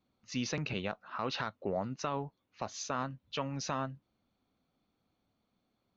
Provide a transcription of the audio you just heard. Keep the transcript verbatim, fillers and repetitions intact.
自星期日考察廣州、佛山、中山